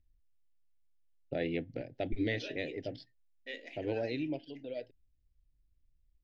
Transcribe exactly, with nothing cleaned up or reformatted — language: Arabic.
طيب طب ماشي دلوقتي إيه- طب طب احنا بقى هو ايه عايزين. المطلوب دلوقتي؟